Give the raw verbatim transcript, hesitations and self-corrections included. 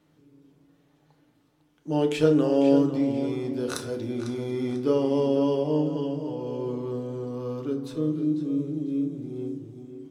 ما که نادیده خریدار تویی